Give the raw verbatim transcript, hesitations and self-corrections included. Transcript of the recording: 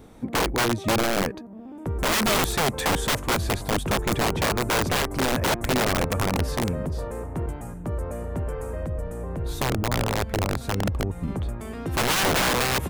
Gateways unite. Whenever you see two software systems talking to each other, there's likely an A P I behind the scenes. So why are A P Is so important? For